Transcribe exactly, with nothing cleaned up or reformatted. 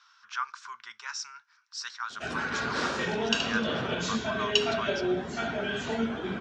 Junkfood gegessen, sich also praktisch noch ernährt und Urlaub betreut.